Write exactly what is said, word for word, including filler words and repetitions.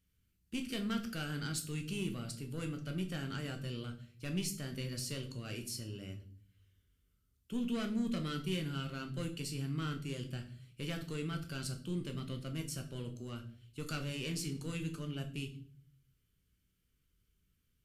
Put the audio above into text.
Pitkän matkaa hän astui kiivaasti, voimatta mitään ajatella ja mistään tehdä selkoa itselleen. Tultuaan muutamaan tienhaaraan poikkesi hän maantieltä ja jatkoi matkaansa tuntematonta metsäpolkua, joka vei ensin koivikon läpi,